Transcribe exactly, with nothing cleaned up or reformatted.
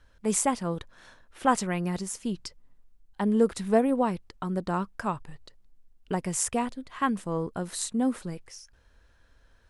They settled, fluttering at his feet, and looked very white on the dark carpet, like a scattered handful of snowflakes.